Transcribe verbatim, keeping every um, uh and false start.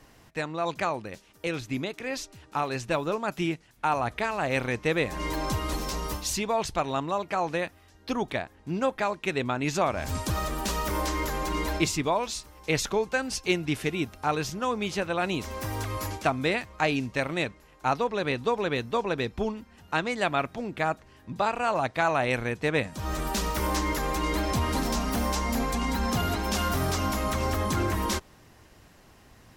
amb l'alcalde, els dimecres a les deu del matí a la Cala R T V. Si vols parlar amb l'alcalde, truca, no cal que demanis hora. I si vols, escolta'ns en diferit a les nou i mitja de la nit. També a internet a w w w punt amellamar punt cat barra la Cala R T V.